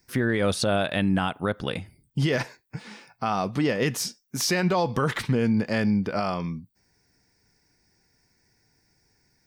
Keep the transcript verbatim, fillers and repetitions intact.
Furiosa and not Ripley. Yeah. Uh, but yeah, it's Sandahl Berkman and um,